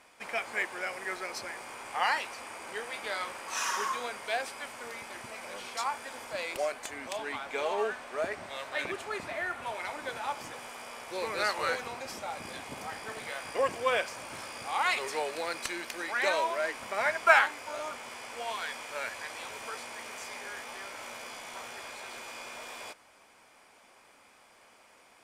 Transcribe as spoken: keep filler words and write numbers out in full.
Cut paper, that one goes out same. All right, here we go. We're doing best of three. They're taking a shot to the face. One, two, three, oh go. Lord. Right? Hey, which way's the air blowing? I want to go the opposite. Blowing this way. Going on this side then. All right, here we go. Northwest. All right. So we're going one, two, three, Round go. Right? Behind and back. Number one. All right. And the only person that can see her is